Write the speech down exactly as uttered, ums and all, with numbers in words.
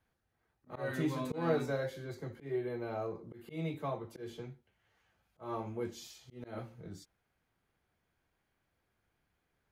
Uh, Tecia well Torres known. actually just competed in a bikini competition, um, which, you know, is